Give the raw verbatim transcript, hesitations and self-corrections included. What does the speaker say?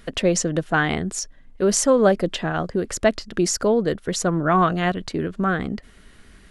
a trace of defiance. It was so like a child who expected to be scolded for some wrong attitude of mind.